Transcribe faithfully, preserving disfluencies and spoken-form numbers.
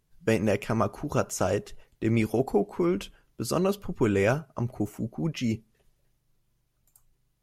war in der Kamakura-Zeit der Miroku-Kult besonders populär am Kōfuku-ji.